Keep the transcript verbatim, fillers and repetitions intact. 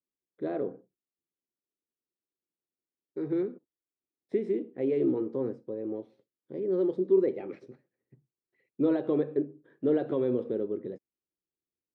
Claro. Ujú. Sí, sí, ahí hay montones, podemos ahí nos damos un tour de llamas. No la come no la comemos, pero porque la